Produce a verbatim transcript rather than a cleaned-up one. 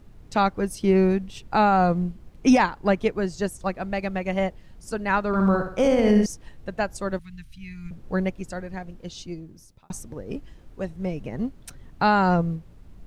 talk was huge. Um, yeah, like it was just like a mega, mega hit. So now the rumor is that that's sort of when the feud, where Nicki started having issues possibly with Megan. Um,